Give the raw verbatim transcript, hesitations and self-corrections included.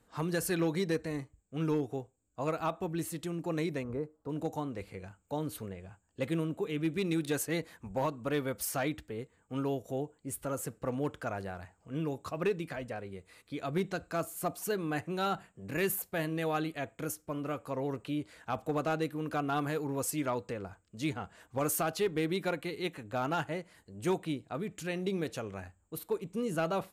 हम जैसे लोग ही देते हैं उन लोगों को। अगर आप पब्लिसिटी उनको नहीं देंगे तो उनको कौन देखेगा, कौन सुनेगा। लेकिन उनको एबीपी न्यूज़ जैसे बहुत बड़े वेबसाइट पे उन लोगों को इस तरह से प्रमोट करा जा रहा है, उन लोगों को खबरें दिखाई जा रही है कि अभी तक का सबसे महंगा ड्रेस पहनने वाली एक्ट्रेस पंद्रह करोड़ की। आपको बता दें कि उनका नाम है उर्वशी राउतेला। जी हाँ, वर्साचे बेबी करके एक गाना है जो कि अभी ट्रेंडिंग में चल रहा है, उसको इतनी ज़्यादा